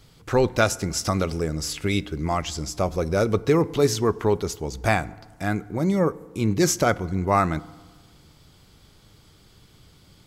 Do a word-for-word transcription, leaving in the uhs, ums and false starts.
protesting standardly on the street with marches and stuff like that, but there were places where protest was banned. And when you're in this type of environment,